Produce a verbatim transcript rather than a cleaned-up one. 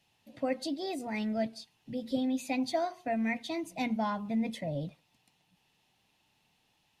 The Portuguese language became essential for merchants involved in the trade.